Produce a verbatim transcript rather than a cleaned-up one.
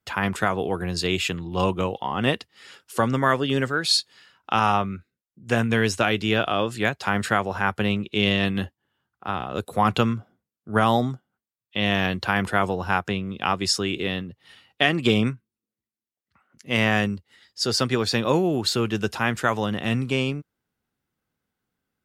time travel organization logo on it from the Marvel Universe. Um, then there is the idea of, yeah, time travel happening in uh, the quantum realm and time travel happening, obviously, in Endgame. And so some people are saying, oh, so did the time travel in Endgame